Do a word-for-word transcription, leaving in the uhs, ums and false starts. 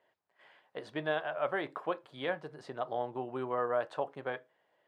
It's been a, a very quick year, didn't seem that long ago. We were uh, talking about